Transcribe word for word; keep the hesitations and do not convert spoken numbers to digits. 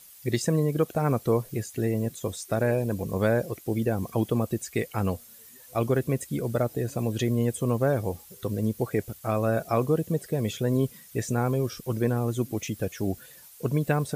Když se mě někdo ptá na to, jestli je něco staré nebo nové, odpovídám automaticky ano. Algoritmický obrat je samozřejmě něco nového, o tom není pochyb, ale algoritmické myšlení je s námi už od vynálezu počítačů. Odmítám se